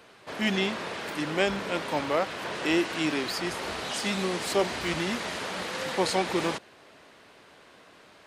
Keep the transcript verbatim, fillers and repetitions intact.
unis, ils mènent un combat et ils réussissent. Si nous sommes unis, nous pensons que notre